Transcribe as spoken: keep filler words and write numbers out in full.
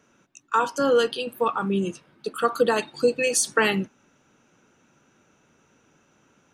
After lurking for a minute, the crocodile quickly sprang